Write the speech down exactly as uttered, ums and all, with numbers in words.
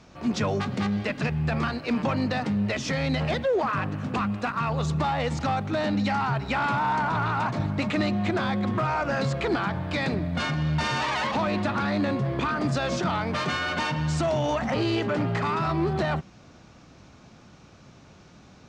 Joe, der dritte Mann im Bunde, der schöne Eduard, packte aus bei Scotland Yard. Ja, die Knick-Knack Brothers knacken heute einen Panzerschrank. Soeben kam der